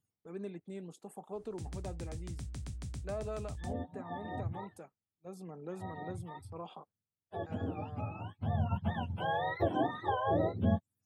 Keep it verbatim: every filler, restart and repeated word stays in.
ما بين الاثنين مصطفى خاطر ومحمود عبد العزيز. لا لا لا، ممتع ممتع ممتع، لازما لازما لازما صراحة. آه